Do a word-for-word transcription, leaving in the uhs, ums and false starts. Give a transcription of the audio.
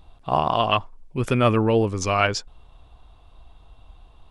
Ah, with another roll of his eyes.